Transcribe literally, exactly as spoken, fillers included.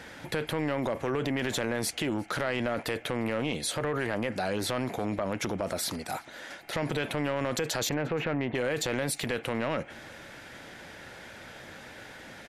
대통령과 볼로디미르 젤렌스키 우크라이나 대통령이 서로를 향해 날선 공방을 주고받았습니다. 트럼프 대통령은 어제 자신의 소셜미디어에 젤렌스키 대통령을